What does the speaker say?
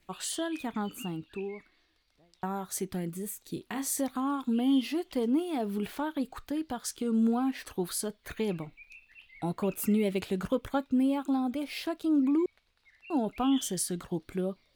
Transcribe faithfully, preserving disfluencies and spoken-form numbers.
Alors, seuls quarante-cinq tours. Alors, c'est un disque qui est assez rare, mais je tenais à vous le faire écouter parce que moi, je trouve ça très bon. On continue avec le groupe rock néerlandais Shocking Blue. On pense à ce groupe-là